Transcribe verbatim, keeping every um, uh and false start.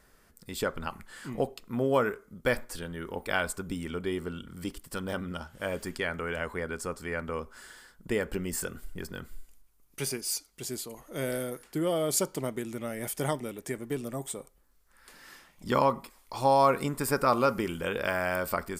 i Köpenhamn. Mm. Och mår bättre nu och är stabil, och det är väl viktigt att nämna, tycker jag ändå i det här skedet, så att vi ändå, det är premissen just nu. Precis, precis så. Du har sett de här bilderna i efterhand, eller tv-bilderna också? Jag har inte sett alla bilder eh, faktiskt.